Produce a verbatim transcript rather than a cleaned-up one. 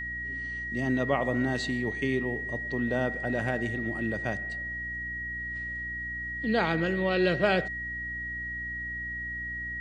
لأن بعض الناس يحيل الطلاب على هذه المؤلفات. نعم، المؤلفات